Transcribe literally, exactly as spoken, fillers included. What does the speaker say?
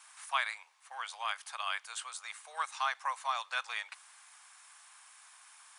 fighting for his life tonight. This was the fourth high-profile deadly encounter.